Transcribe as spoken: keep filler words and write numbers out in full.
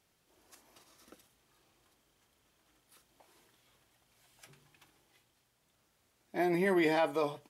And here we have the